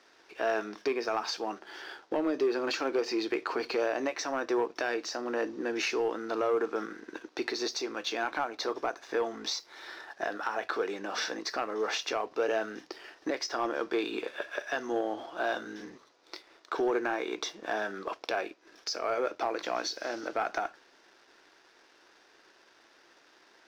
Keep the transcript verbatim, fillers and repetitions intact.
um, big as the last one. What I'm going to do is I'm going to try to go through these a bit quicker, and next time when I do updates I'm going to maybe shorten the load of them because there's too much here. I can't really talk about the films um, adequately enough, and it's kind of a rush job, but um, next time it'll be a, a more um, coordinated um, update, so I apologise um, about that.